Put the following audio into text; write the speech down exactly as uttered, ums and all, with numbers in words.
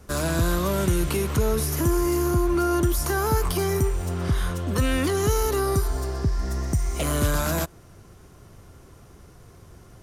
I wanna get close to you, but I'm stuck in the middle. Yeah.